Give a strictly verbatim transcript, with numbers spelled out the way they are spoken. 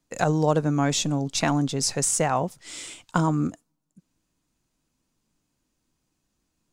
a lot of emotional challenges herself. Um,